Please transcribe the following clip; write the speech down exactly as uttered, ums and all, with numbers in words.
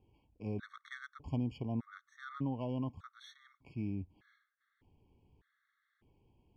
לבקר את התכנים שלנו, להציע לנו רעיונות חדשים, כי